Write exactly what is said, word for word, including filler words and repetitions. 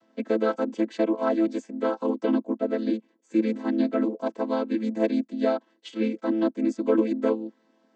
ನಿಗಮದ ಅಧ್ಯಕ್ಷರು ಆಯೋಜಿಸಿದ್ದ ಔತಣಕೂಟದಲ್ಲಿ ಸಿರಿಧಾನ್ಯಗಳು ಅಥವಾ ವಿವಿಧ ರೀತಿಯ ಶ್ರೀ ಅನ್ನ ತಿನಿಸುಗಳು ಇದ್ದವು.